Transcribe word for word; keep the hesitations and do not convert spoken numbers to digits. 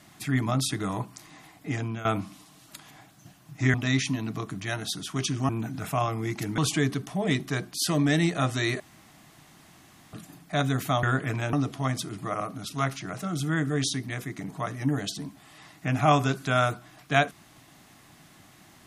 three months ago in um, here foundation in the book of Genesis, which is one the following week, and illustrate the point that so many of the have their founder, and then one of the points that was brought out in this lecture, I thought it was very, very significant, quite interesting, and how that uh, that